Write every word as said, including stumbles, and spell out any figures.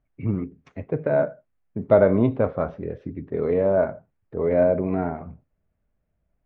Esta está, para mí está fácil, así que te voy a, te voy a dar una,